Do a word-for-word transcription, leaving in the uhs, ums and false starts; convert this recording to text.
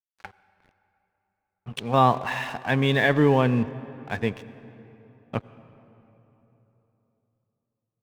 Well, I mean, everyone, I think,